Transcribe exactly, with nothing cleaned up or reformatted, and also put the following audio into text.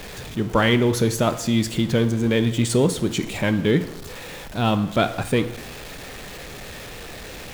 Your brain also starts to use ketones as an energy source, which it can do. Um, but I think